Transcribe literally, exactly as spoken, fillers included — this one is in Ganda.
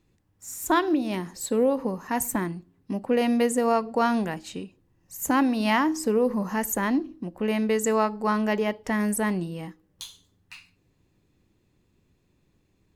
Samia Suluhu Hassan mukulembeze wa ggwanga ki? Samia Suluhu Hassan mukulembeze wa ggwanga lya Tanzania.